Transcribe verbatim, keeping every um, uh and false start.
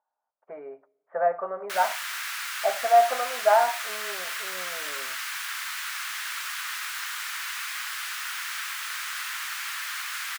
que você vai economizar, é que você vai economizar em, em...